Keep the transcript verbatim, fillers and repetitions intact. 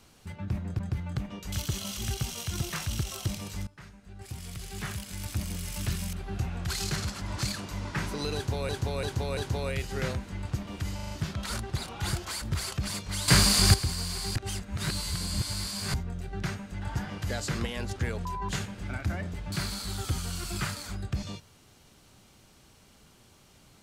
It's a little boy, boy, boy, boy drill. That's a man's drill. Can I try it?